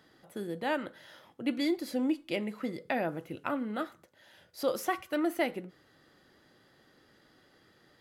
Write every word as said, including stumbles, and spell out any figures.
tiden. Och det blir inte så mycket energi över till annat. Så sakta men säkert